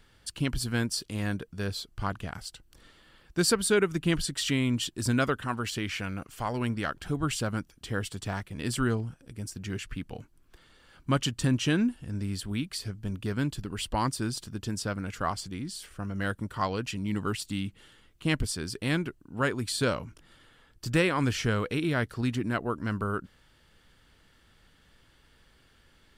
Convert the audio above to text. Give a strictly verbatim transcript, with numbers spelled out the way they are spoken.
campus events, and this podcast. This episode of the Campus Exchange is another conversation following the October seventh terrorist attack in Israel against the Jewish people. Much attention in these weeks have been given to the responses to the ten seven atrocities from American college and university campuses, and rightly so. Today on the show, A E I Collegiate Network member